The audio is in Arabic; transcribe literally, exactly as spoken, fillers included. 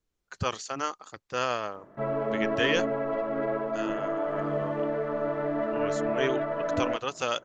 اكتر سنة اخدتها بجدية، آه، واسمه ايه، واكتر مدرسة